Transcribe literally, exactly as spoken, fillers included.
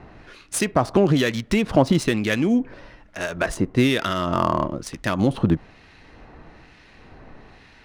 C'est parce qu'en réalité, Francis Ngannou, euh, bah, c'était un, c'était un monstre de